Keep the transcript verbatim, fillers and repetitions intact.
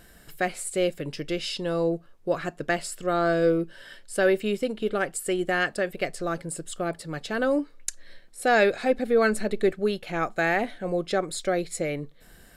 festive and traditional, what had the best throw. So if you think you'd like to see that, don't forget to like and subscribe to my channel. So hope everyone's had a good week out there, and we'll jump straight in.